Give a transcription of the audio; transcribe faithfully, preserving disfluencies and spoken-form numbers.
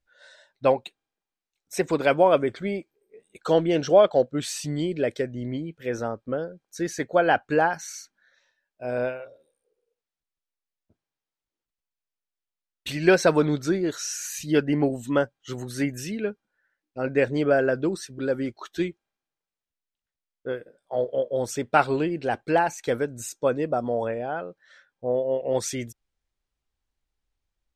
Donc, tu sais, il faudrait voir avec lui combien de joueurs qu'on peut signer de l'académie présentement. Tu sais, c'est quoi la place? Euh... Puis là, ça va nous dire s'il y a des mouvements. Je vous ai dit, là, dans le dernier balado, si vous l'avez écouté, euh, on, on, on s'est parlé de la place qu'il y avait disponible à Montréal. On, on, on s'est dit